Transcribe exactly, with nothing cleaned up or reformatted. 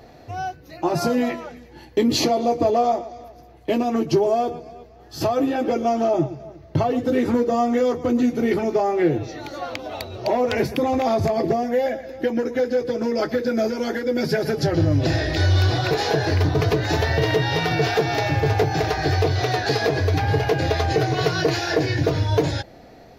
असीं इंशाअल्लाह ताला इन्हां नूं जवाब सारियां गल्लां दा अठाई तरीक नूं दांगे और पंजी तरीक नूं दांगे और इस तरह का हिसाब दांगे कि मुड़ के जो तुहानूं इलाके च नजर आ गए तो मैं सियासत छड्ड दूंगा।